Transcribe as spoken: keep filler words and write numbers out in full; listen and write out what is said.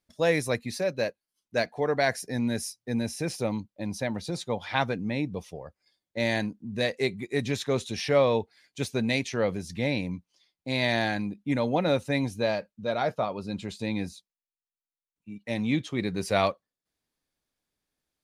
plays, like you said, that that quarterbacks in this in this system in San Francisco haven't made before. And that it it just goes to show just the nature of his game. And, you know, one of the things that that I thought was interesting is, and you tweeted this out,